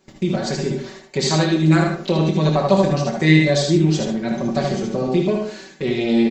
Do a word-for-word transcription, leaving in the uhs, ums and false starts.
es decir, que sale a eliminar todo tipo de patógenos, bacterias, virus, eliminar contagios de todo tipo, eh,